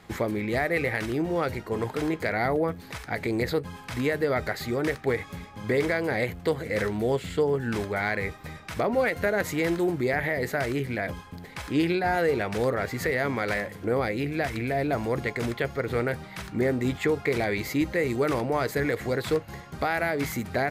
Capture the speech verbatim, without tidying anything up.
familiares, les animo a que conozcan Nicaragua, a que en esos días de vacaciones pues vengan a estos hermosos lugares. Vamos a estar haciendo un viaje a esa isla, Isla del Amor, así se llama la nueva isla, Isla del Amor, ya que muchas personas me han dicho que la visite, y bueno, vamos a hacer el esfuerzo para visitar